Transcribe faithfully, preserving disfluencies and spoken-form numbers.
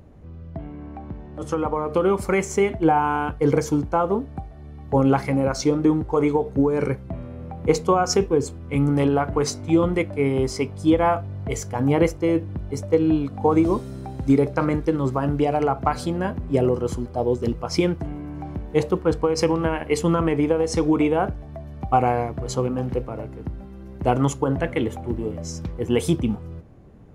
Nuestro laboratorio ofrece la, el resultado con la generación de un código cu erre. Esto hace pues en la cuestión de que se quiera escanear este, este el código, directamente nos va a enviar a la página y a los resultados del paciente. Esto pues puede ser una, es una medida de seguridad para, pues obviamente para que, darnos cuenta que el estudio es, es legítimo.